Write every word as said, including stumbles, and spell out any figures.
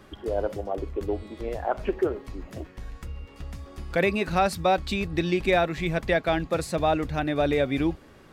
दूसरे अरब ममालिक के लोग भी हैं, अफ्रीकन भी हैं। करेंगे खास बातचीत दिल्ली के आरुषि हत्याकांड पर सवाल उठाने वाले अविरूप।